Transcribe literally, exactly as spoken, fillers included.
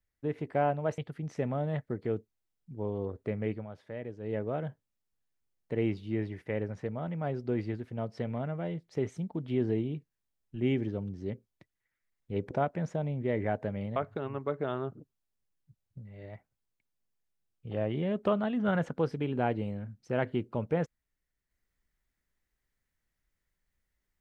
Vai ficar, não vai ser no fim de semana, né? Porque eu vou ter meio que umas férias aí agora. Três dias de férias na semana e mais dois dias do final de semana. Vai ser cinco dias aí livres, vamos dizer. E aí eu tava pensando em viajar também, né? Bacana, bacana. É. E aí eu tô analisando essa possibilidade ainda. Será que compensa?